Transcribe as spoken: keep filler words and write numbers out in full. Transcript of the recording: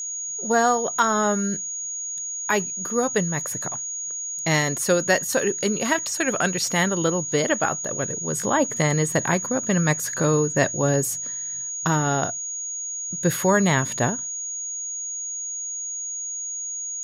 Well, um, I grew up in Mexico. And so that sort of, and you have to sort of understand a little bit about that, what it was like then, is that I grew up in a Mexico that was uh, before NAFTA.